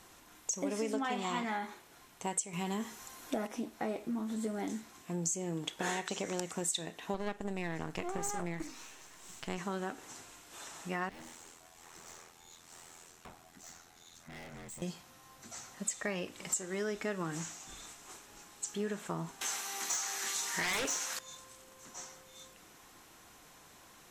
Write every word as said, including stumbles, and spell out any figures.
So what this are we looking at? This is my henna. That's your henna? Yeah, can, I want to zoom in. I'm zoomed, but I have to get really close to it. Hold it up in the mirror and I'll get close to the mirror. Okay, hold it up. You got it? See? That's great. It's a really good one. It's beautiful. Right?